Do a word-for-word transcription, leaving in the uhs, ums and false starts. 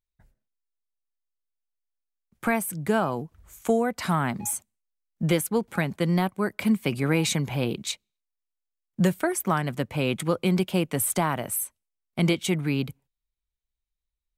Press Go four times. This will print the network configuration page. The first line of the page will indicate the status, and it should read,